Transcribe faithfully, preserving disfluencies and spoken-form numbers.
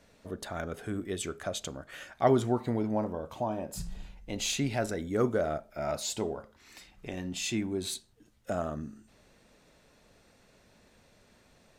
over time of who is your customer. I was working with one of our clients, and she has a yoga uh, store, and she was um,